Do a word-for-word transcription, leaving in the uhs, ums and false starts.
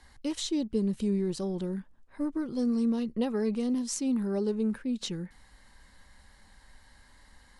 If she had been a few years older, Herbert Linley might never again have seen her a living creature.